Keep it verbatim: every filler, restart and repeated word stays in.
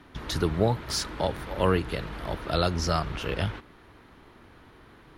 to the works of Origen of Alexandria.